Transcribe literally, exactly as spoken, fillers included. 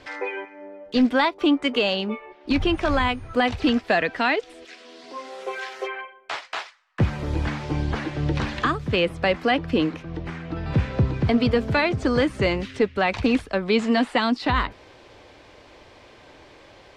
In Blackpink the game, you can collect Blackpink photo cards, Outfits by Blackpink, and be the first to listen to Blackpink's original soundtrack.